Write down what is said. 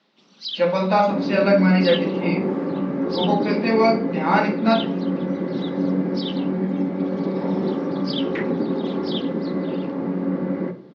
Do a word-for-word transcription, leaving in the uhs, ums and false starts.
चपलता सबसे अलग मानी जाती थी। खो खो खेलते वक्त ध्यान इतना